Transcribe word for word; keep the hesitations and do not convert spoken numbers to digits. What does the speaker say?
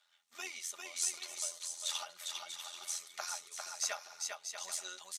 为什么传传传如此大有大象？同时同时